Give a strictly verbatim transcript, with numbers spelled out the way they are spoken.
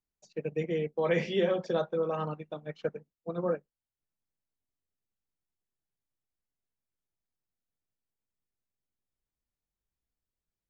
সেটা দেখে পরে গিয়ে হচ্ছে রাত্রেবেলা হানা দিতাম একসাথে, মনে পড়ে?